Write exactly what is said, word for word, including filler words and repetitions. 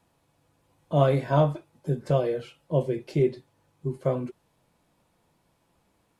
I have the diet of a kid who found